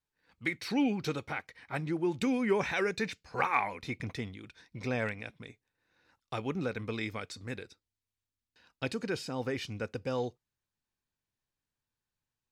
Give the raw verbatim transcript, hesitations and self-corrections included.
"Be true to the pack, and you will do your heritage proud," he continued, glaring at me. I wouldn't let him believe I'd submitted. I took it as salvation that the bell